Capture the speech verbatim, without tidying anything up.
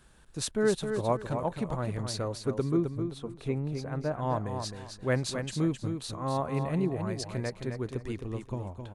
The Spirit of God can occupy himself with the movements of kings and their armies, when such movements are in any wise connected with the people of God.